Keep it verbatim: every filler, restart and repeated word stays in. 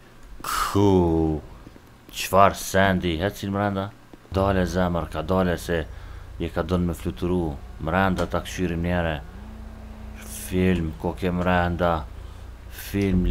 Cool. چوار ساندی هەچین مراندا دا لە زامەڕکە دا لە سێ یەکە دڵ مفلوتر و مراندا تەقشیرم نیارە فیلم کۆکێ مراندا فیلم